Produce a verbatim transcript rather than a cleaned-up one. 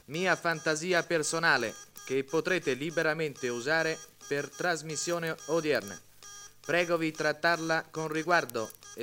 Mia fantasia personale, che potrete liberamente usare per trasmissioni odierne. Prego di trattarla con riguardo